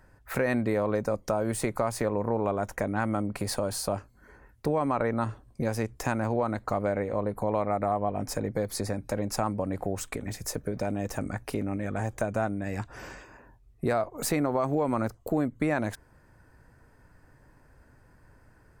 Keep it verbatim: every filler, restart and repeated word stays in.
frendi oli tota, yhdeksänkymmentäkahdeksan ollut rullalätkän M M-kisoissa tuomarina ja sitten hänen huonekaveri oli Colorado Avalanche eli Pepsi Centerin Zamboni kuski, niin sitten se pyytää Nathan McKinnon ja lähettää tänne. Ja, ja siinä on vaan huomannut, että kuinka pieneksi